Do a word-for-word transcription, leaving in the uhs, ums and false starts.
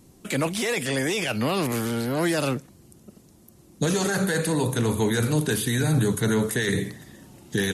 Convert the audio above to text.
Que no quiere que le digan, ¿no? Voy a... No, yo respeto lo que los gobiernos decidan. Yo creo que, que